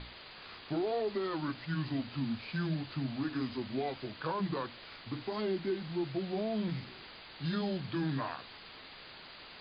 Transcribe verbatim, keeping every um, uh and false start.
For all their refusal to hew to rigors of lawful conduct, the Fire Daedra belong here. You do not.